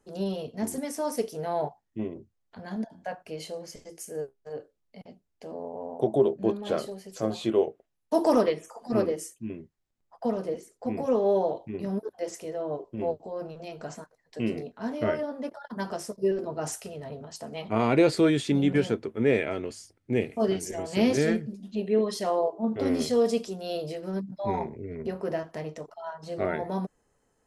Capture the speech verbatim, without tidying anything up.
に、夏目漱石の、うん。あ、なんだったっけ、小説、えっと、心、坊名前ちゃん、小説三が、四郎。心です、う心でん、す。うん、心です。うん、心をうん、読むんですけど、うん、高校にねんかさんねんの時うん。に、あれをはい。読んでから、なんかそういうのが好きになりましたね。あ、あれはそういう心理描写人間、とかね、あの、すね、そうですありますよよね。心ね。理描写を本当にうん、正直に自分うん、のうん。欲だったりとか、自分はい。を守る